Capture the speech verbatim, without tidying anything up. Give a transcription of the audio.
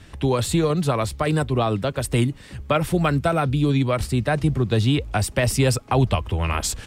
actuacions a l'Espai Natural de Castell per fomentar la biodiversitat i protegir espècies autòctones.